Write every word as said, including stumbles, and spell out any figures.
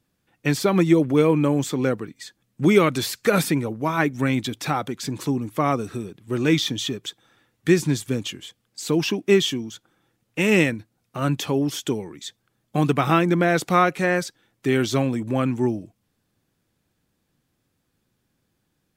and some of your well-known celebrities. We are discussing a wide range of topics, including fatherhood, relationships, business ventures, social issues, and untold stories. On the Behind the Mask podcast, there's only one rule.